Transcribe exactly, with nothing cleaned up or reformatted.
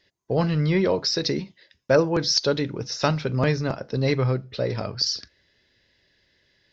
Born in New York City, Bellwood studied with Sanford Meisner at the Neighborhood Playhouse.